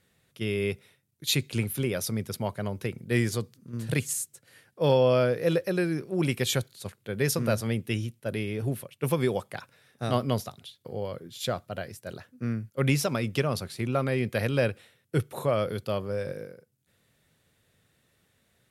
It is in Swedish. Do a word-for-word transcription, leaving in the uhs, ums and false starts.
kycklingfilé som inte smakar någonting. Det är ju så mm. trist. Och, eller, eller olika köttsorter. Det är sånt mm. där som vi inte hittade i Hofors. Då får vi åka ja. nå- någonstans och köpa där istället. Mm. Och det är samma i grönsakshyllan är ju inte heller uppsjö utav... Eh,